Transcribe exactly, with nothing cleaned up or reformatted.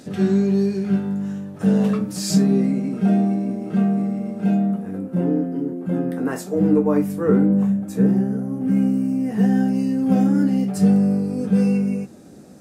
and C, and, and that's all the way through. Tell me how you want it to be.